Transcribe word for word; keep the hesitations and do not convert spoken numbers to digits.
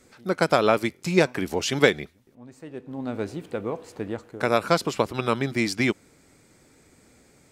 να καταλάβει τι ακριβώς συμβαίνει. Καταρχάς, προσπαθούμε να μην διεισδύουμε